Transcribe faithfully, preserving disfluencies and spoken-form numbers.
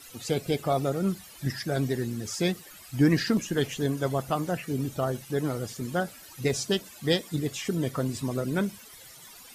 S T K'ların güçlendirilmesi, dönüşüm süreçlerinde vatandaş ve müteahhitlerin arasında destek ve iletişim mekanizmalarının